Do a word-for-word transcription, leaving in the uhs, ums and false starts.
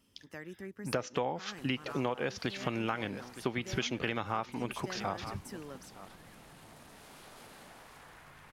Das Dorf liegt nordöstlich von Langen, sowie zwischen Bremerhaven und Cuxhaven.